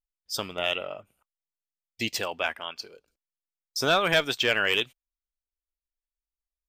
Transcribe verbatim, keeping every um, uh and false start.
some of that uh, detail back onto it. So now that we have this generated,